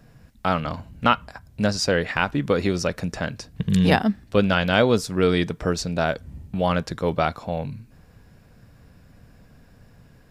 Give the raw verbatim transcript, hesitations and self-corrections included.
I don't know, not necessarily happy, but he was like content. Mm. Yeah. But Nai Nai was really the person that wanted to go back home.